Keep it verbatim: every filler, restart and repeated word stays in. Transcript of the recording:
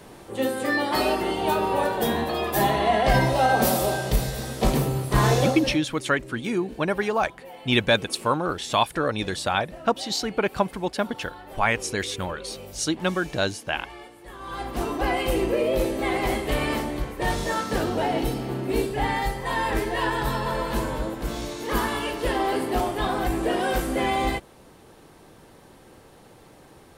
You can choose what's right for you whenever you like. Need a bed that's firmer or softer on either side? Helps you sleep at a comfortable temperature. Quiets their snores. Sleep Number does that.